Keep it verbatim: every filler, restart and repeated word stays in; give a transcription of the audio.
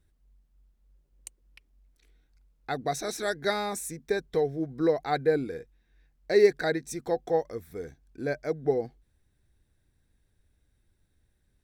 Agbasasra gã si te tɔʋu blɔ aɖe le eye kaɖiti kɔkɔ eve le egbɔ.